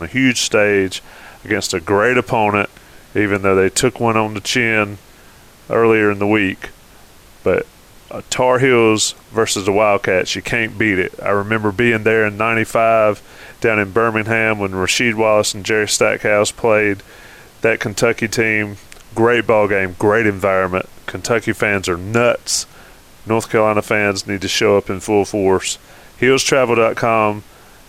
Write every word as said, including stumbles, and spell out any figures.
a huge stage against a great opponent, even though they took one on the chin earlier in the week. But uh, Tar Heels versus the Wildcats, you can't beat it. I remember being there in ninety-five down in Birmingham when Rasheed Wallace and Jerry Stackhouse played that Kentucky team. Great ball game, great environment. Kentucky fans are nuts. North Carolina fans need to show up in full force. Heels Travel dot com